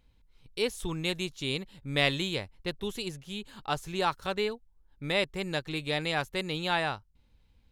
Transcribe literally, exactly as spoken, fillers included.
एह् सुन्ने दी चेन मैली ऐ ते तुस इसगी असली आखा दे ओ? में इत्थै नकली गैह्‌नें आस्तै नेईं आया!